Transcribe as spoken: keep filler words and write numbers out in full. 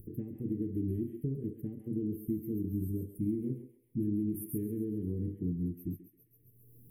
capo di gabinetto e capo dell'ufficio legislativo nel Ministero dei Lavori Pubblici.